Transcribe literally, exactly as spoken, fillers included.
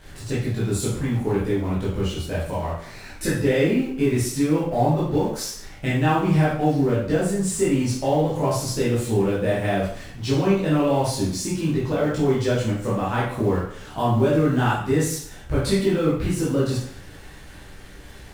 to take it to the Supreme Court if they wanted to push us that far. Today, it is still on the books, and now we have over a dozen cities all across the state of Florida that have joined in a lawsuit seeking declaratory judgment from the High Court on whether or not this particular piece of legislation